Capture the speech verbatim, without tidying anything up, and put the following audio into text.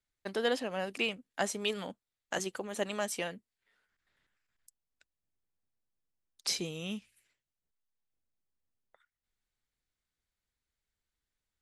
Cuentos de los hermanos Grimm, así mismo, así como esa animación. Sí,